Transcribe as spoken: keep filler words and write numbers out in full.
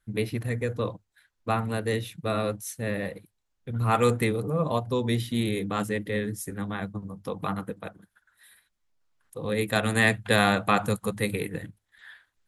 বেশি থাকে তো। বাংলাদেশ বা হচ্ছে ভারত এগুলো অত বেশি বাজেটের সিনেমা এখন তো বানাতে পারে না। তো এই কারণে একটা পার্থক্য থেকেই যায়।